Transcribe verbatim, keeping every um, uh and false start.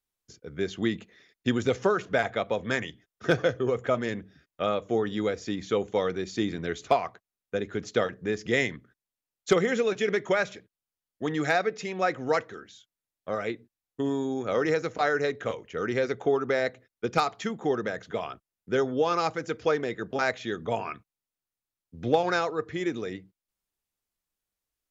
this week. He was the first backup of many who have come in uh, for U S C so far this season. There's talk that he could start this game. So here's a legitimate question. When you have a team like Rutgers, all right, who already has a fired head coach, already has a quarterback, the top two quarterbacks gone, their one offensive playmaker, Blackshear, gone, blown out repeatedly,